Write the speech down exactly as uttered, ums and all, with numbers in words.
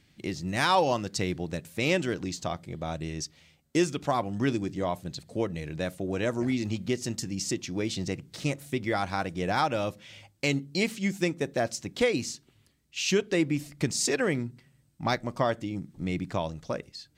is now on the table that fans are at least talking about is, is the problem really with your offensive coordinator, that for whatever reason he gets into these situations that he can't figure out how to get out of? And if you think that that's the case, should they be considering Mike McCarthy maybe calling plays?